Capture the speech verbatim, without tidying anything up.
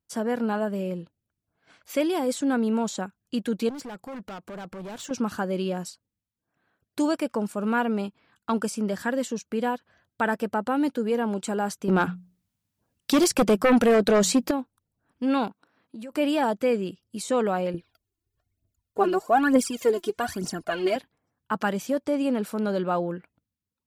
saber nada de él. Celia es una mimosa y tú tienes la culpa por apoyar sus majaderías. Tuve que conformarme, aunque sin dejar de suspirar, para que papá me tuviera mucha lástima. ¿Quieres que te compre otro osito? No, yo quería a Teddy y solo a él. Cuando Juana deshizo el equipaje en Santander, apareció Teddy en el fondo del baúl.